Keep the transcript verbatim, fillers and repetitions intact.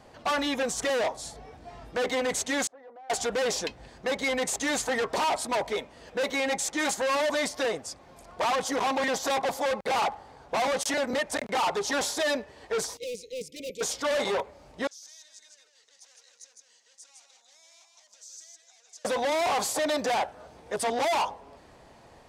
uneven scales, making an excuse for your masturbation, making an excuse for your pot smoking, making an excuse for all these things. Why don't you humble yourself before God? Why don't you admit to God that your sin is, is, is going to destroy you? Your sin is going to, it's a law of sin and death. It's a law.